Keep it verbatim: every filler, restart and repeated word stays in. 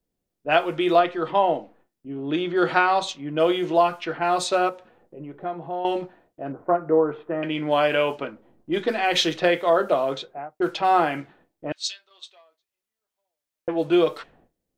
That would be like your home. You leave your house, you know you've locked your house up, and you come home and the front door is standing wide open. You can actually take our dogs after time and send those dogs. It will do a